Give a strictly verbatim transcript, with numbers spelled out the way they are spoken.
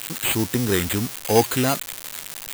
shooting റേഞ്ചും Okhla